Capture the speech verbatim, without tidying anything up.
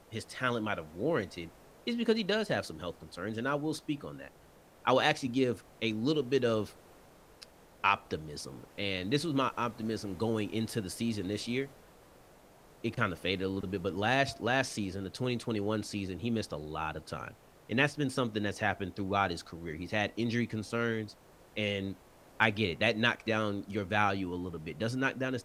his talent might have warranted is because he does have some health concerns, and I will speak on that. I will actually give a little bit of optimism, and this was my optimism going into the season this year. It kind of faded a little bit, but last last season, the twenty twenty-one season, he missed a lot of time, and that's been something that's happened throughout his career. He's had injury concerns, and I get it. That knocked down your value a little bit. Doesn't knock down his